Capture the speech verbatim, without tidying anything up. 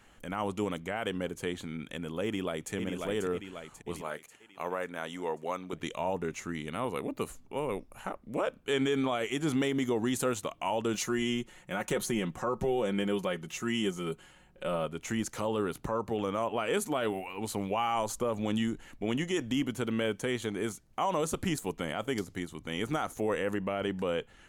And I was doing a guided meditation, and the lady, like ten minutes later, was like, "All right, now you are one with the alder tree." And I was like, "What the? F- oh, how, what?" And then like it just made me go research the alder tree, and I kept seeing purple, and then it was like the tree is a, uh, the tree's color is purple, and all like it's like it was some wild stuff. When you, but when you get deep into the meditation, it's I don't know, it's a peaceful thing. I think it's a peaceful thing. It's not for everybody, but